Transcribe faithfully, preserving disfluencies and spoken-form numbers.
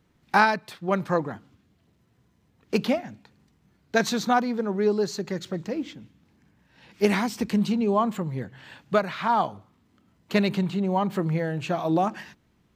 at one program. It can't. That's just not even a realistic expectation. It has to continue on from here. But how can it continue on from here, inshallah?